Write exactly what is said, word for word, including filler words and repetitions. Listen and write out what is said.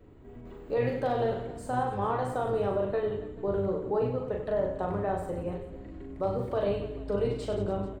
எழுத்தாளர் ச மாடசாமி அவர்கள் ஒரு ஓய்வு பெற்ற தமிழாசிரியர். வகுப்பறை, தொழிற்சங்கம்,